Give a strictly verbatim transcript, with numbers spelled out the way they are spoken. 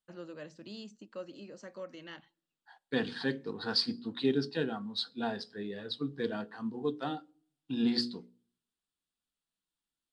los lugares turísticos y, o sea, coordinar. Perfecto, o sea, si tú quieres que hagamos la despedida de soltera acá en Bogotá, listo.